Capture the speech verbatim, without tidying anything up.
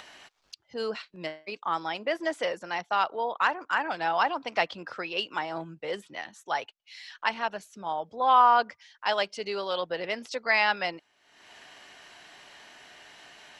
who married online businesses. And I thought, well, I don't, I don't know. I don't think I can create my own business. Like, I have a small blog. I like to do a little bit of Instagram, and